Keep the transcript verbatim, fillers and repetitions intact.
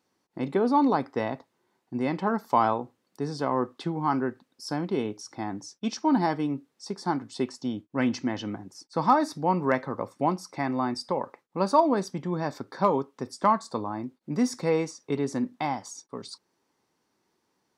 It goes on like that, and the entire file, this is our two hundred seventy-eight scans, each one having six hundred sixty range measurements. So how is one record of one scan line stored? Well, as always, we do have a code that starts the line. In this case, it is an S for scan.